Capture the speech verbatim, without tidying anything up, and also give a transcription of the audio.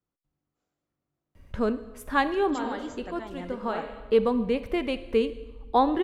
স্থানীয় মানুষ একত্রিত হয় এবং দেখতে দেখতেই অমৃত